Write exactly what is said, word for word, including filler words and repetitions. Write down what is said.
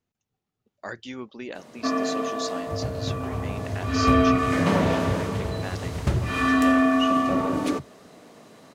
Arguably, at least the social sciences remain as such paradigmatic.